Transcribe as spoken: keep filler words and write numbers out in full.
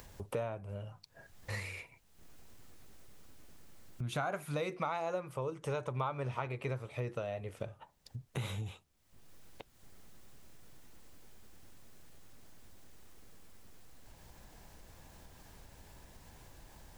وبتاع ده. مش عارف، لقيت معاه قلم فقلت لا، طب ما اعمل حاجة كده في الحيطة يعني ف